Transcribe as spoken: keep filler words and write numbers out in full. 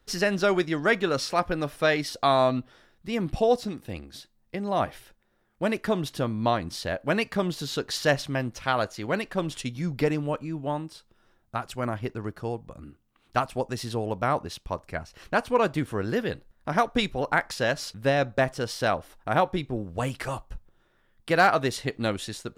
This is Enzo with your regular slap in the face on the important things in life. When it comes to mindset, when it comes to success mentality, when it comes to you getting what you want, that's when I hit the record button. That's what this is all about, this podcast. That's what I do for a living. I help people access their better self. I help people wake up. Get out of this hypnosis that